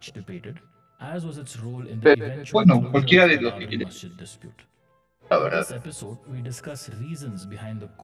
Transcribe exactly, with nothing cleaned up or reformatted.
debated, as was its role in the eventual bueno, cualquiera de los que quiere. Dispute. La verdad. In this episode, we discuss reasons behind the